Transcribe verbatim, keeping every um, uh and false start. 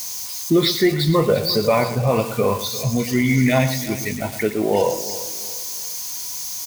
Lustig's mother survived the Holocaust and was reunited with him after the war.